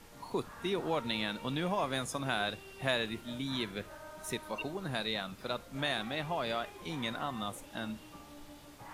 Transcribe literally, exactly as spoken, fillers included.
sjuttio i ordningen. Och nu har vi en sån här här är ditt liv situation här igen. För att med mig har jag ingen annans än